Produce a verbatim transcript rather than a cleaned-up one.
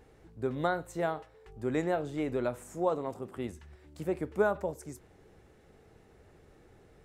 de maintien de l'énergie et de la foi dans l'entreprise qui fait que peu importe ce qui se passe,